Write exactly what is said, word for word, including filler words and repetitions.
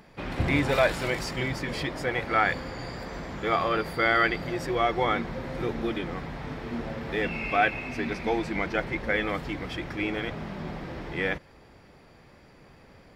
These are like some exclusive shits in it, like they got all the fur on it. Can you see what I go on? Look good, you know. They're bad, so it just goes with my jacket because you know I keep my shit clean in it. Yeah.